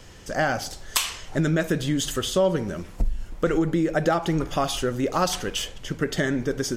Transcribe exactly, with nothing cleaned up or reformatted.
asked and the methods used for solving them, but it would be adopting the posture of the ostrich to pretend that this is